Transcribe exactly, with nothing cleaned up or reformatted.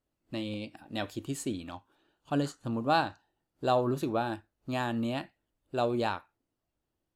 ในแนวคิดที่สี่เนาะเขาเลยสมมุติว่าเรารู้สึกว่างานเนี้ยเราอยาก